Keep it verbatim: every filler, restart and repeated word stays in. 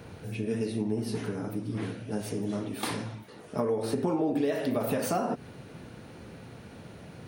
Je vais résumer ce que avait dit l'enseignement du frère. Alors, c'est Paul Moncler qui va faire ça.